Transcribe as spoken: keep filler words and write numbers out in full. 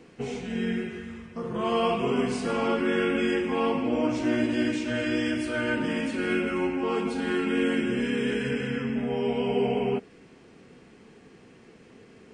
Радуйся, великомучениче и целителю Пантелеимон.